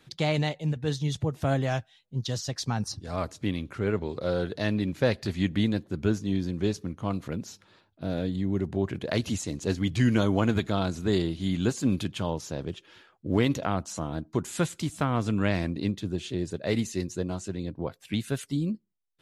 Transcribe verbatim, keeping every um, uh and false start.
gainer in the BizNews portfolio in just six months. Yeah, it's been incredible. Uh, and in fact, if you'd been at the BizNews investment conference, uh, you would have bought it at eighty cents. As we do know, one of the guys there, he listened to Charles Savage, went outside, put fifty thousand rand into the shares at eighty cents. They're now sitting at what, three fifteen?